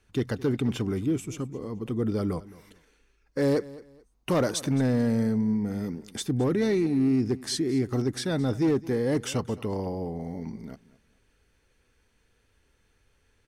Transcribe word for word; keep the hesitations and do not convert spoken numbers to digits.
και κατέβηκε με τις ευλογίες τους από, από τον Κορυδαλό. Ε, τώρα στην, ε, στην πορεία η, δεξι, η ακροδεξιά αναδύεται έξω από το